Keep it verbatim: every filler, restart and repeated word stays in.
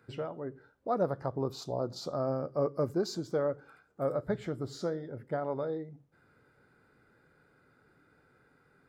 Aren't we? Might have a couple of slides uh, of this. Is there a, a picture of the Sea of Galilee?